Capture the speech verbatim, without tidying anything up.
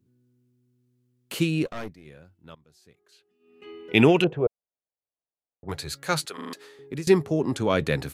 Key idea number six. In order to pragmatist customers, it is important to identify